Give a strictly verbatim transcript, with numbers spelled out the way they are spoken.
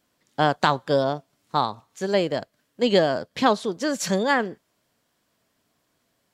呃倒阁哈、哦、之类的，那个票数就是成案